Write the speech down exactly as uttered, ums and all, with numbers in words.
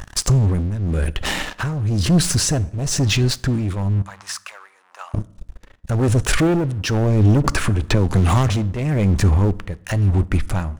Still remembered how he used to send messages to Yvonne by this carrier done, and with a thrill of joy looked for the token, hardly daring to hope that any would be found.